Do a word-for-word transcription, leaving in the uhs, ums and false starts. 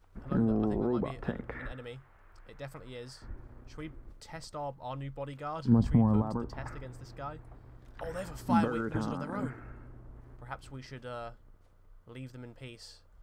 I, know that, I think that might be an, an enemy. It definitely is. Should we test our, our new bodyguard? Much Should we more elaborate. The test against this guy? Oh, they have a fire wizard of their own. Perhaps we should uh, leave them in peace.